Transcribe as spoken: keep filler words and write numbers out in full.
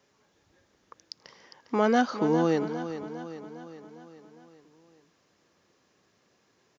монах воин